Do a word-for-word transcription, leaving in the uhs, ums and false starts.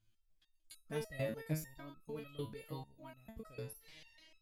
That's that. Like I said, I'm going a little bit over on that because